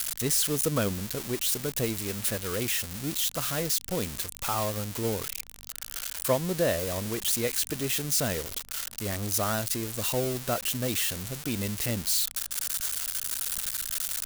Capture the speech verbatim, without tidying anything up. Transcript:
This was the moment at which the Batavian Federation reached the highest point of power and glory. From the day on which the expedition sailed, the anxiety of the whole Dutch nation had been intense.